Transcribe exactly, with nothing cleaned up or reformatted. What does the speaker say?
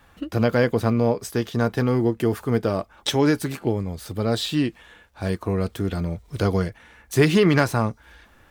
田中綾子さんの素敵な手の動きを含めた超絶技巧の素晴らしい、はい、クロラトゥーラの歌声、ぜひ皆さん